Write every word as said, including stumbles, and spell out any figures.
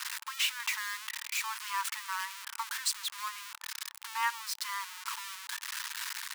When she returned, shortly after nine, on Christmas morning, the man was dead and cold.